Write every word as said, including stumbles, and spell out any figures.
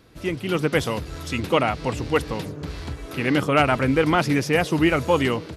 cien kilos de peso, sin Cora, por supuesto. Quiere mejorar, aprender más y desea subir al podio.